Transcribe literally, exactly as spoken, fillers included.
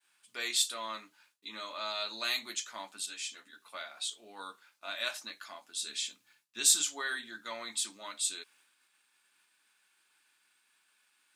based on, you know, uh, language composition of your class or uh, ethnic composition. This is where you're going to want to